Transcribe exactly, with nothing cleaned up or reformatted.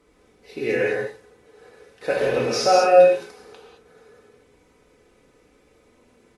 Here, cut in on the side.